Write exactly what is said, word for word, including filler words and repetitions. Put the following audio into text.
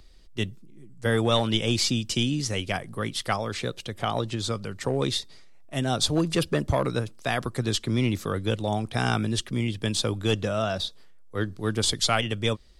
did very well in the A C Ts. They got great scholarships to colleges of their choice. And uh, so we've just been part of the fabric of this community for a good long time, and this community's been so good to us. We're we're just excited to be able